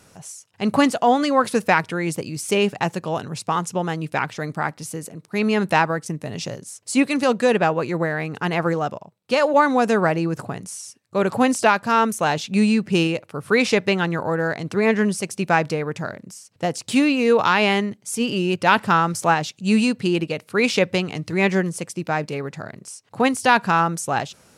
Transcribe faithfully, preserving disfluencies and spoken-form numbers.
And Quince only works with factories that use safe, ethical, and responsible manufacturing practices and premium fabrics and finishes, so you can feel good about what you're wearing on every level. Get warm weather ready with Quince. Go to quince.com slash UUP for free shipping on your order and three hundred sixty-five day returns. That's Q-U-I-N-C-E dot com slash UUP to get free shipping and three hundred sixty-five day returns. Quince.com slash